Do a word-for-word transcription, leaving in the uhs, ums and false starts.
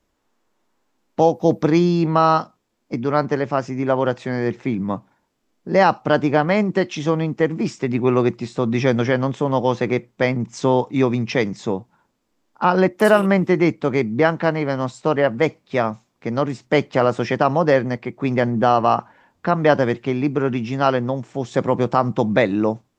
poco prima e durante le fasi di lavorazione del film. Le ha praticamente, ci sono interviste di quello che ti sto dicendo, cioè non sono cose che penso io Vincenzo. Ha letteralmente detto che Biancaneve è una storia vecchia che non rispecchia la società moderna e che quindi andava cambiata perché il libro originale non fosse proprio tanto bello.